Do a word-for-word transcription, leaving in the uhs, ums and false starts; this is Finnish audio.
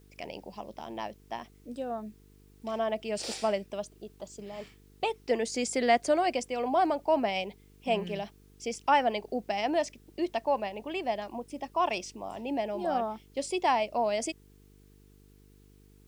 mitkä niinku halutaan näyttää. Joo. Mä oon ainakin joskus valitettavasti itse silleen pettynyt siis silleen, että se on oikeasti ollut maailman komein henkilö. Mm. Siis aivan niinku upea ja myöskin yhtä komea niinku livenä, mutta sitä karismaa nimenomaan, Joo. jos sitä ei oo. Ja sit